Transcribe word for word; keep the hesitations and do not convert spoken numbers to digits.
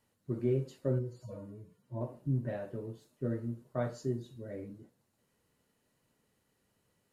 Brigades from the zone fought in battles during Price's reign.